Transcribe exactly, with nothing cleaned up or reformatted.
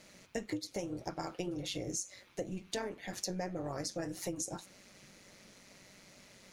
A good thing about English is that you don't have to memorise where the things are.